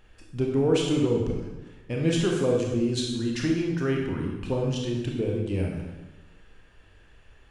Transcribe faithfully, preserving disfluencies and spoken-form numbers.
The door stood open, and Mister Fledgeby's retreating drapery plunged into bed again.